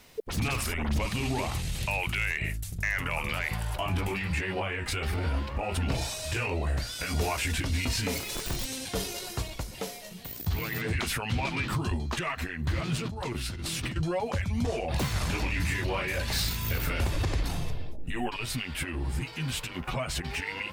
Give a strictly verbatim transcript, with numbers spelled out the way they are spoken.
Nothing but the rock all day and all night on W J Y X F M, Baltimore, Delaware, and Washington, D C Playing the hits from Motley Crue, Dokken, Guns N' Roses, Skid Row, and more. W J Y X F M. You are listening to the instant classic Jamie